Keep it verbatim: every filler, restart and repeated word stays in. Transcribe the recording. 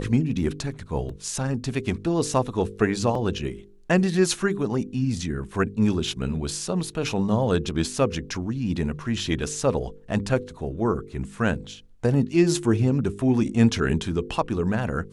community of technical, scientific, and philosophical phraseology, and it is frequently easier for an Englishman with some special knowledge of his subject to read and appreciate a subtle and technical work in French than it is for him to fully enter into the popular matter